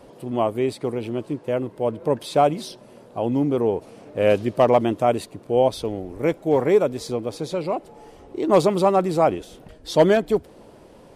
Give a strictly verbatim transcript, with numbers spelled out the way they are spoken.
Uma vez que o regimento interno pode propiciar isso, ao número é, de parlamentares que possam recorrer à decisão da C C J, e nós vamos analisar isso. Somente o